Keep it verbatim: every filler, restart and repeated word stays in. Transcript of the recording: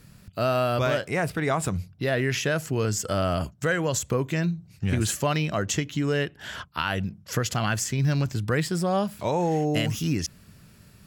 Uh, but, but yeah, it's pretty awesome. Yeah, your chef was uh, very well spoken. Yes. He was funny, articulate. I first time I've seen him with his braces off. Oh, and he is